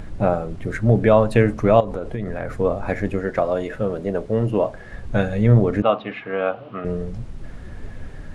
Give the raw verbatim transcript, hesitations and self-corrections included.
呃，就是目标，其实主要的对你来说还是就是找到一份稳定的工作，呃，因为我知道其实，嗯。